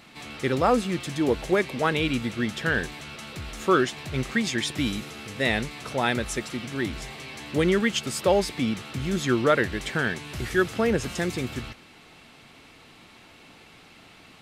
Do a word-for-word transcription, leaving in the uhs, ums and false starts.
It allows you to do a quick one hundred eighty degree turn. First, increase your speed, then climb at sixty degrees. When you reach the stall speed, use your rudder to turn. If your plane is attempting to